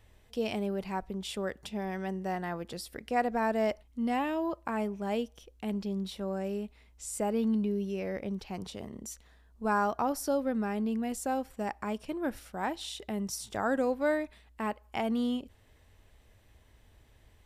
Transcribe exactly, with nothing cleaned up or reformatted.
and it would happen short term and then I would just forget about it. Now I like and enjoy setting New Year intentions while also reminding myself that I can refresh and start over at any